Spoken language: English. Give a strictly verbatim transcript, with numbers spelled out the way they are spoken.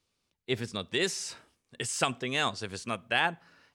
If it's not this, it's something else. If it's not that,